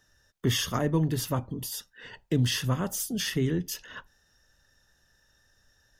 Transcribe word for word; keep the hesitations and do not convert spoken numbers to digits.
Beschreibung des Wappens: Im schwarzen Schild